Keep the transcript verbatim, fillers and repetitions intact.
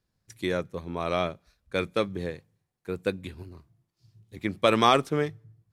किया तो हमारा कर्तव्य है कृतज्ञ होना। लेकिन परमार्थ में